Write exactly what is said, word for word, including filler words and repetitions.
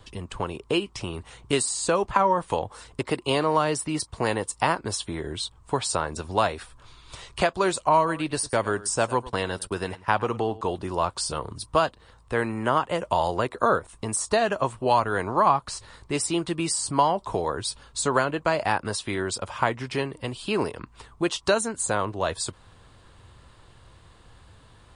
in twenty eighteen is so powerful it could analyze these planets' atmospheres for signs of life. Kepler's already discovered several planets with inhabitable Goldilocks zones, but they're not at all like Earth. Instead of water and rocks, they seem to be small cores surrounded by atmospheres of hydrogen and helium, which doesn't sound life-supporting.